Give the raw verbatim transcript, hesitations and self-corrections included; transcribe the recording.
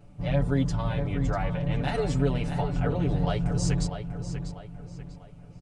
every time you drive it, and that is really fun. I really like the six like the six like the six like